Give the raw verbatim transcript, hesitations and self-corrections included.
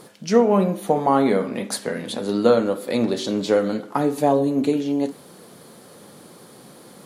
Drawing from my own experience as a learner of English and German, I value engaging